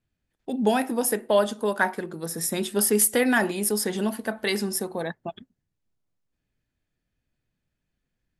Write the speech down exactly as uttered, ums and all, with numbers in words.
O bom é que você pode colocar aquilo que você sente, você externaliza, ou seja, não fica preso no seu coração.